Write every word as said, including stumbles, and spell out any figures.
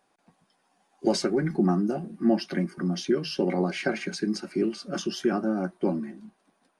La següent comanda mostra informació sobre la xarxa sense fils associada actualment.